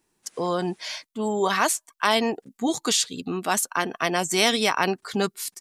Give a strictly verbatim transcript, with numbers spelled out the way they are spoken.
Und du hast ein Buch geschrieben, was an einer Serie anknüpft,